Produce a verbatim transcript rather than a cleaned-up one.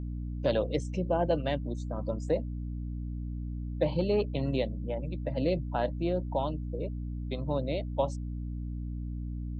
चलो इसके बाद अब मैं पूछता हूँ तुमसे। पहले इंडियन यानी कि पहले भारतीय कौन थे जिन्होंने